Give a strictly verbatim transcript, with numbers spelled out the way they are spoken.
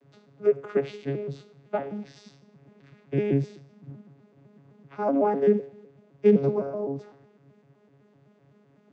The Christian's place is how do I live in the world?